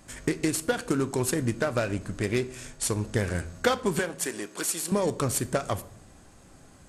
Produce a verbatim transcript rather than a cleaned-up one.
et espère que le Conseil d'État va récupérer son terrain. Cap Vert, précisément au Kanseta